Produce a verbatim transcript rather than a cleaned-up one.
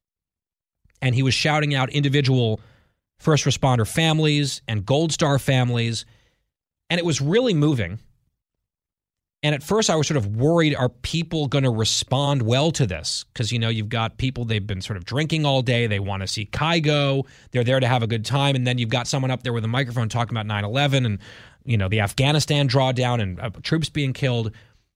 And he was shouting out individual first responder families and Gold Star families. And it was really moving. And at first I was sort of worried, are people going to respond well to this? Because, you know, you've got people, they've been sort of drinking all day. They want to see Kygo. They're there to have a good time. And then you've got someone up there with a microphone talking about nine eleven and, you know, the Afghanistan drawdown and uh, troops being killed.